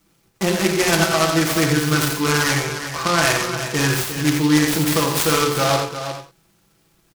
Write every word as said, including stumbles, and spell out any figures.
And again, obviously his most glaring crime is he believes himself so God